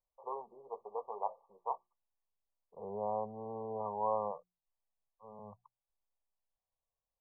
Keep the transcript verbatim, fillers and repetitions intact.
دوري انجليزي بس دلوقتي ما بيلعبش فيه صح؟ يعني هو مم،